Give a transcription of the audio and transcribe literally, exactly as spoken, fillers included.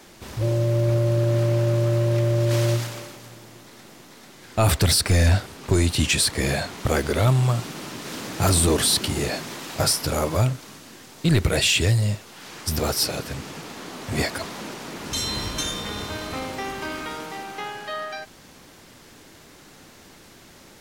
Авторская поэтическая программа «Азорские острова» или «Прощание с двадцатым веком».